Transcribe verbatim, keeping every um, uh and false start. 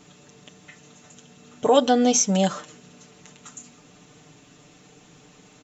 проданный смех